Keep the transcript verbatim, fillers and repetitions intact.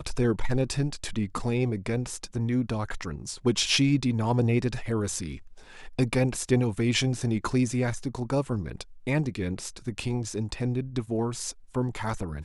their penitent to declaim against the new doctrines, which she denominated heresy, against innovations in ecclesiastical government, and against the king's intended divorce from Catherine.